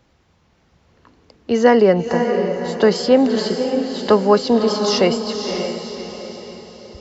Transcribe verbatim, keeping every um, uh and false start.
изолента сто семьдесят сто восемьдесят шесть